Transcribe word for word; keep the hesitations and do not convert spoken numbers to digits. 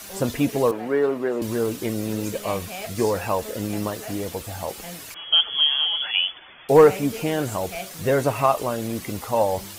Some people are really, really, really in need of your help, and you might be able to help. Or if you can help, there's a hotline you can call